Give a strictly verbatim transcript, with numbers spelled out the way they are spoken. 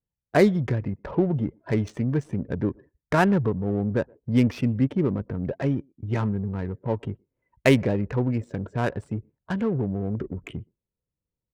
ꯑꯩꯒꯤ ꯒꯥꯔꯤ ꯊꯧꯕꯒꯤ ꯍꯩꯁꯤꯡꯕꯁꯤꯡ ꯑꯗꯨ ꯀꯥꯟꯅꯕ ꯃꯑꯣꯡꯗ ꯌꯦꯡꯁꯤꯟꯕꯤꯈꯤꯕ ꯃꯇꯝꯗ ꯑꯩ ꯌꯥꯝꯅ ꯅꯨꯡꯉꯥꯏꯕ ꯐꯥꯎꯈꯤ꯫ ꯑꯩ ꯒꯥꯔꯤ ꯊꯧꯕꯒꯤ ꯁꯪꯁꯥꯔ ꯑꯁꯤ ꯑꯅꯧꯕ ꯃꯑꯣꯡꯗ ꯎꯈꯤ꯫